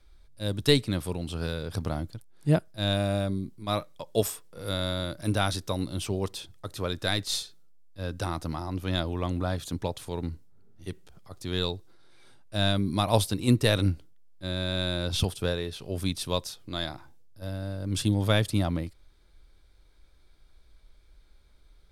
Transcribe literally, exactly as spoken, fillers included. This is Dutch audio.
uh, betekenen voor onze uh, gebruiker. Ja. Uh, maar of, uh, en daar zit dan een soort actualiteitsdatum uh, aan. Van ja, hoe lang blijft een platform hip, actueel. Um, maar als het een intern uh, software is of iets wat, nou ja, uh, misschien wel vijftien jaar mee